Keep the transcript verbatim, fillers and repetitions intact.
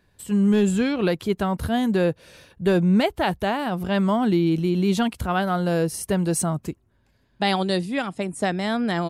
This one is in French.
C'est une mesure là, qui est en train de, de mettre à terre vraiment les, les, les gens qui travaillent dans le système de santé. Ben, on a vu en fin de semaine